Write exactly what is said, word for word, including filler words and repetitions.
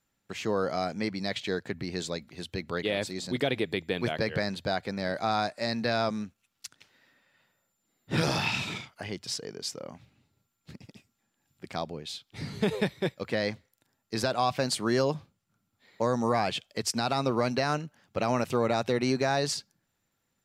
for sure. Uh, maybe next year could be his like his big breakout yeah, season. We got to get Big Ben with back Big there. Ben's back in there. Uh, and um, I hate to say this though, the Cowboys. Okay, is that offense real or a mirage? It's not on the rundown, but I want to throw it out there to you guys.